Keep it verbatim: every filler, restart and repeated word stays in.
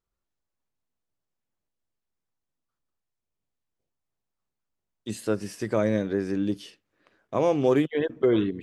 İstatistik aynen rezillik. Ama Mourinho hep böyleymiş.